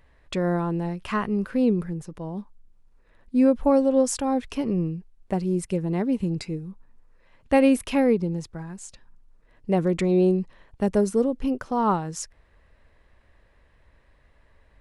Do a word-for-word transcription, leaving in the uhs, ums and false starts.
on the cat and cream principle. You a poor little starved kitten that he's given everything to, that he's carried in his breast, never dreaming that those little pink claws